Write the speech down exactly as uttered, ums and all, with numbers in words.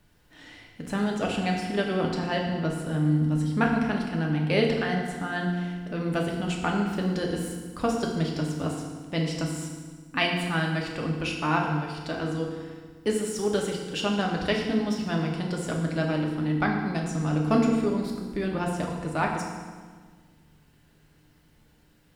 Jetzt haben wir uns auch schon ganz viel darüber unterhalten, was, ähm, was ich machen kann. Ich kann da mein Geld einzahlen. Ähm, was ich noch spannend finde, ist, kostet mich das was, wenn ich das einzahlen möchte und besparen möchte? Also ist es so, dass ich schon damit rechnen muss? Ich meine, man kennt das ja auch mittlerweile von den Banken, ganz normale Kontoführungsgebühren. Du hast ja auch gesagt, es